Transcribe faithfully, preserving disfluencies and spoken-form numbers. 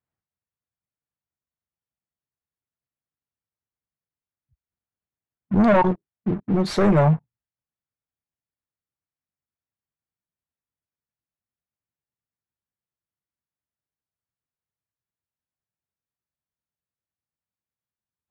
Não, não sei não.